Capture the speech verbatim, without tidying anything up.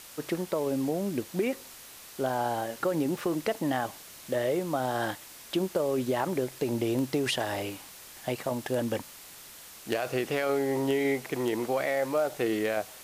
Chúng tôi muốn được biết là có những phương cách nào để mà chúng tôi giảm được tiền điện tiêu xài hay không thưa anh Bình? Dạ thì theo như kinh nghiệm của em á, thì